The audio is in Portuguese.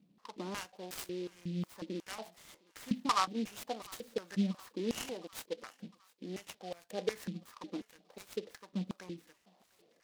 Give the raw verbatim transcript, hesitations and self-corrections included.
com habilidades que falavam justamente sobre a psicologia do psicopata. E, tipo, a cabeça do psicopata, o que o psicopata pensa.